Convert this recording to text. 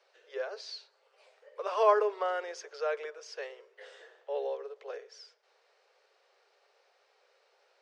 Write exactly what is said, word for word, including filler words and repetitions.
Yes, but the heart of man is exactly the same all over the place.